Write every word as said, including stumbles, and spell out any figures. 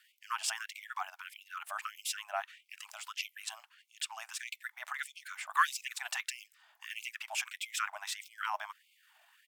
I'm not just saying that to give everybody the benefit of the doubt at first. I'm saying that I you think there's legit reason to believe this guy could be a pretty good football coach. Regardless, I think it's going to take time, and I think that people shouldn't get too excited when they see from your Alabama.